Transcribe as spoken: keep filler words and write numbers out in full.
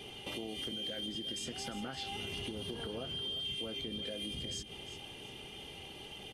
pour permettre à visiter cinq cents marches qui est pour toi, ouais, permettre à visiter